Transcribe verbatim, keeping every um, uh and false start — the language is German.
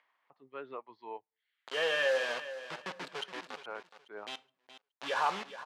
Art und Weise, aber so. Ja, ja, ja, ja. Ich verstehe das halt sehr. Wir haben,